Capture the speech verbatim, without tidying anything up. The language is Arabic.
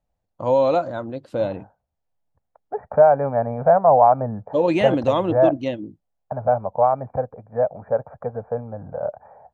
هو لا يا عم، ليه كفايه عليه. مش كفايه عليهم يعني، فاهم؟ هو عامل هو ثلاث جامد، هو عامل الدور اجزاء. جامد. انا فاهمك، هو عامل ثلاث اجزاء ومشارك في كذا فيلم.